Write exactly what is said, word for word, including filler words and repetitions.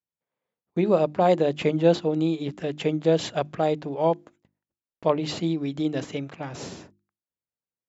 We will apply the changes only if the changes apply to all policies within the same class.